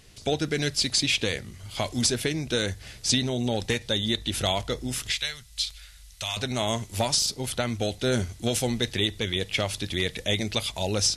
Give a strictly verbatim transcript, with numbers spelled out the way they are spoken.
Bodenbenutzungssystem kann herausfinden, sind nun noch detaillierte Fragen aufgestellt. Danach, was auf dem Boden, wo vom Betrieb bewirtschaftet wird, eigentlich alles